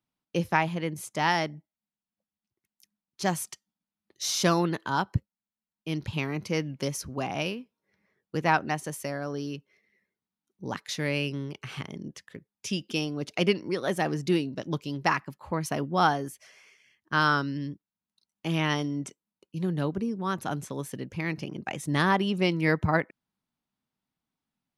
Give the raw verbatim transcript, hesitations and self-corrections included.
if I had instead just shown up and parented this way without necessarily lecturing and critiquing, which I didn't realize I was doing, but looking back, of course I was. Um, and, you know, nobody wants unsolicited parenting advice, not even your partner.